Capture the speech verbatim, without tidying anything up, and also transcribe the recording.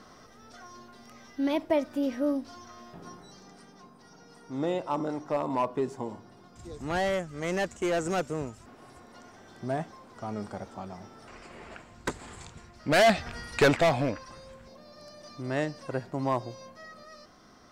मैं पढ़ती हूँ। मैं अमन का मुहाफिज हूँ। मैं मेहनत की अजमत हूँ। मैं कानून का रखवाला हूँ। मैं खेलता हूँ। मैं रहनुमा हूँ।